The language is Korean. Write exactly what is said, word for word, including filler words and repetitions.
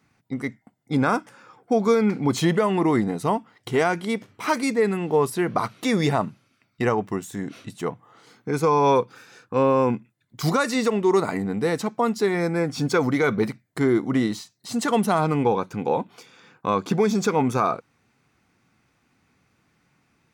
이나 혹은 뭐 질병으로 인해서 계약이 파기되는 것을 막기 위함이라고 볼 수 있죠. 그래서 어, 두 가지 정도로 나뉘는데 첫 번째는 진짜 우리가 메디 그 우리 신체 검사하는 거 같은 거, 어, 기본 신체 검사.